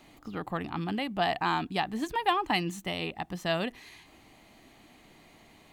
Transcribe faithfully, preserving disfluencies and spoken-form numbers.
because we're recording on Monday. But um, yeah, this is my Valentine's Day episode.